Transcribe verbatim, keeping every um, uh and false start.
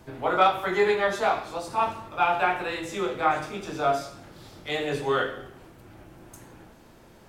What about forgiving ourselves? Let's talk about that today and see what God teaches us in His Word.